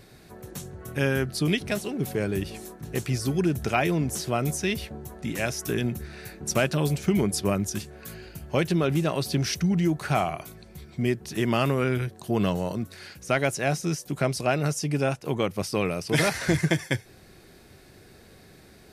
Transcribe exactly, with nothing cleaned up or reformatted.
Äh, so nicht ganz ungefährlich. Episode dreiundzwanzig, die erste in zweitausendfünfundzwanzig. Heute mal wieder aus dem Studio K mit Emanuel Kronauer. Und sag als erstes, du kamst rein und hast dir gedacht, oh Gott, was soll das, oder?